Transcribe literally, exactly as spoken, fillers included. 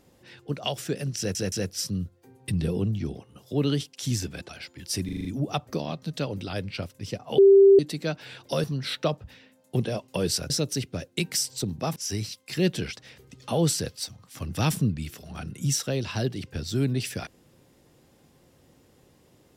Und auch für Entsetzen in der Union. Roderich Kiesewetter, C D U-Abgeordneter und leidenschaftlicher Politiker, äußert Stopp und er äußert sich bei X zum Waffen sich kritisch. Die Aussetzung von Waffenlieferungen an Israel halte ich persönlich für